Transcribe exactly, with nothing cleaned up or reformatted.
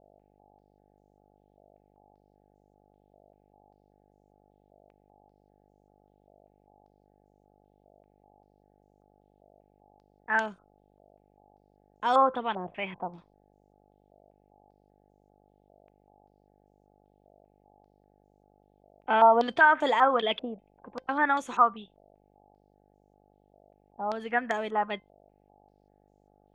اه. اه طبعا عارفاها طبعا. اه واللي تقف الاول اكيد. كنت بلعبها انا وصحابي. اه دي جامده قوي اللعبه دي.